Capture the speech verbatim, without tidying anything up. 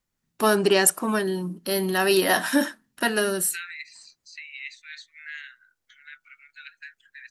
pondrías como en, en la vida. Pues los, ¿Sabes? Sí, eso es una, una pregunta bastante interesante.